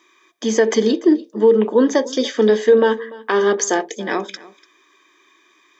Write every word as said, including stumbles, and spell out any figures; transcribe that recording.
Die Satelliten wurden grundsätzlich von der Firma Arabsat in Auftrag gegeben.